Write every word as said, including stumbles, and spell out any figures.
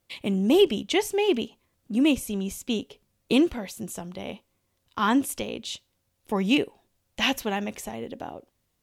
And maybe, just maybe, you may see me speak in person someday, on stage, for you. That's what I'm excited about.